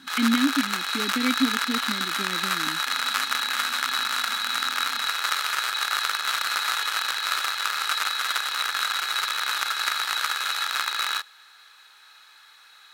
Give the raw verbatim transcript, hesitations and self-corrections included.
And now perhaps you had better tell the coachman to drive on.